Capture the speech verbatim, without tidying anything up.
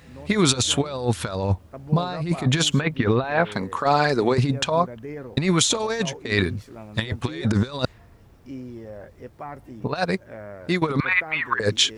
He was a swell fellow. My, he could just make you laugh and cry the way he talked, and he was so educated, and he played the villain. Ladik, he would have made me rich.